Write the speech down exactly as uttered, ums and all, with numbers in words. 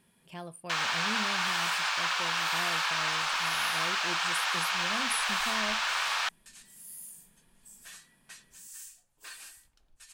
California, and we know how destructive wildfires are, right? It just is one small